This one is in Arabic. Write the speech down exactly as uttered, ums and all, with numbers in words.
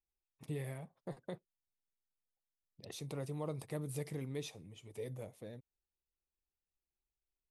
يا عشرين تلاتين مرة انت كده بتذاكر الميشن مش بتعيدها، فاهم؟